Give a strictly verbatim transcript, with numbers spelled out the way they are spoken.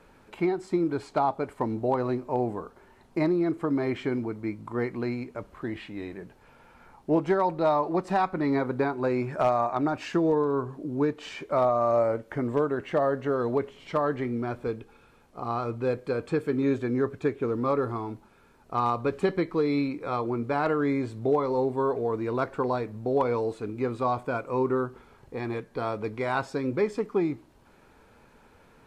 Can't seem to stop it from boiling over. Any information would be greatly appreciated. Well, Gerald, uh, what's happening evidently, uh, I'm not sure which uh, converter charger or which charging method uh, that uh, Tiffin used in your particular motorhome, uh, but typically uh, when batteries boil over or the electrolyte boils and gives off that odor and it uh, the gassing, basically